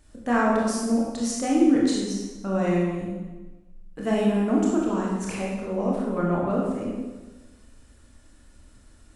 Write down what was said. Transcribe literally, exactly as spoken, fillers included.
But thou dost not disdain riches, O Ione. They know not what life is capable of who are not wealthy.